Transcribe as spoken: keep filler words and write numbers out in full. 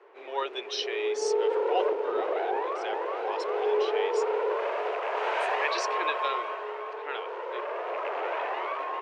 more than Chase, uh, for both Burrow and, and Stafford, cost more than Chase. I just kind of, um, I don't know.